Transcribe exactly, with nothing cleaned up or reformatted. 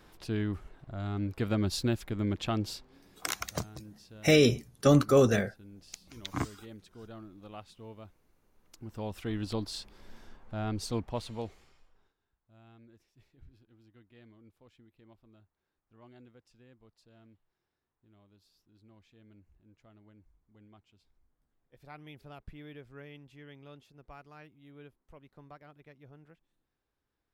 to um, give them a sniff, give them a chance. And, uh, hey, don't go there. And, you know, for a game to go down into the last over with all three results um, still possible. Um, it, it was it was a good game. Unfortunately, we came off on the, the wrong end of it today, but um, you know, there's there's no shame in, in trying to win win matches. If it hadn't been for that period of rain during lunch and the bad light, you would have probably come back out to get your hundred.